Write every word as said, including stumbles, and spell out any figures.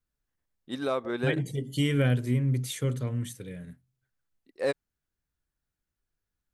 İlla böyle Aynı tepkiyi verdiğin bir tişört almıştır yani.